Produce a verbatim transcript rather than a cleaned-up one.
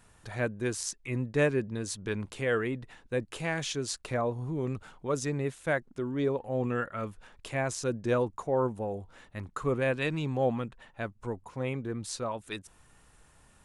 Had this indebtedness been carried, that Cassius Calhoun was in effect the real owner of Casa del Corvo, and could at any moment have proclaimed himself its